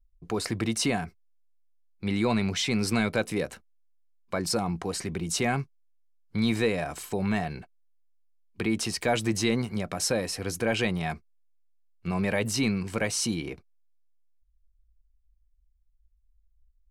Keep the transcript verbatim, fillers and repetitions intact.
После бритья. Миллионы мужчин знают ответ. Бальзам после бритья. Nivea for men. Брейтесь каждый день, не опасаясь раздражения. Номер один в России.